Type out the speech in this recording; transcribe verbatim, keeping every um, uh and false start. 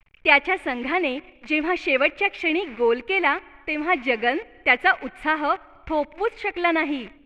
त्याच्या संघाने जेव्हा शेवटच्या क्षणी गोल केला तेव्हा जगन त्याचा उत्साह थोपवूच शकला नाही.